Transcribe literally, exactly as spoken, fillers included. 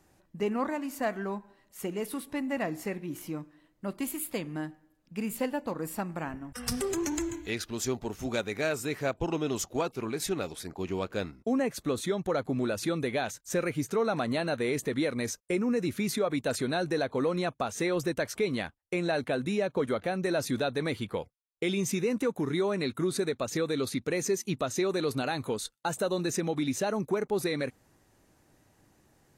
De no realizarlo, se le suspenderá el servicio. Notisistema, Griselda Torres Zambrano. Explosión por fuga de gas deja por lo menos cuatro lesionados en Coyoacán. Una explosión por acumulación de gas se registró la mañana de este viernes en un edificio habitacional de la colonia Paseos de Taxqueña, en la alcaldía Coyoacán de la Ciudad de México. El incidente ocurrió en el cruce de Paseo de los Cipreses y Paseo de los Naranjos, hasta donde se movilizaron cuerpos de emergencia.